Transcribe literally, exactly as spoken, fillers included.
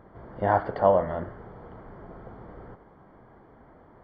You have to tell her, man.